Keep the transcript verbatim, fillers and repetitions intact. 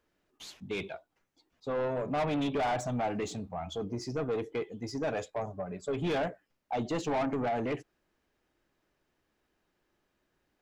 data. So now we need to add some validation points. So this is the verification, this is the response body. So here I just want to validate